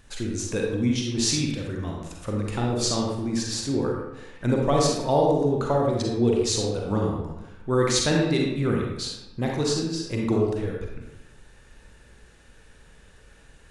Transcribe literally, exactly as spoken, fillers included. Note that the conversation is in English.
trees that Luigi received every month from the Count of San Felice's steward, and the price of all the little carvings in wood he sold at Rome were expended in earrings, necklaces, and gold hairpins.